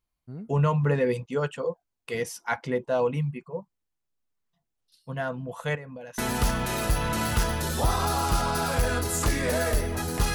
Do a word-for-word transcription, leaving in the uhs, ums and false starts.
¿Mm? un hombre de veintiocho que es atleta olímpico, una mujer embarazada. Y M C A